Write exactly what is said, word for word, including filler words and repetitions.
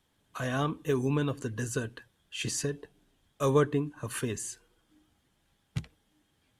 "I am a woman of the desert," she said, averting her face.